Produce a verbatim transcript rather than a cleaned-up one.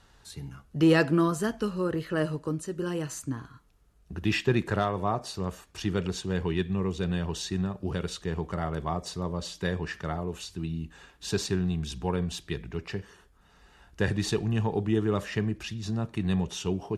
syna. Diagnóza toho rychlého konce byla jasná. Když tedy král Václav přivedl svého jednorozeného syna, uherského krále Václava z téhož království se silným sborem zpět do Čech, tehdy se u něho objevila všemi příznaky nemoc souchoť